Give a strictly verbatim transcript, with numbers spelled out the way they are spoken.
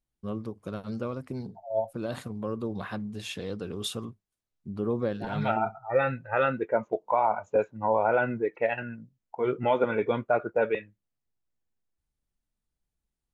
رونالدو والكلام ده، ولكن اه. في الاخر برضه محدش هيقدر يوصل بربع اللي يا عم، عمله. هالاند هالاند كان فقاعة اساسا، هو هالاند كان كل معظم الاجوان بتاعته تابين.